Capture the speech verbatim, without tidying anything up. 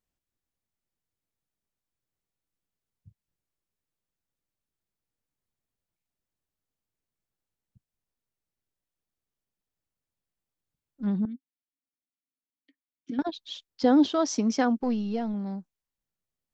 嗯哼，怎样怎样说形象不一样呢？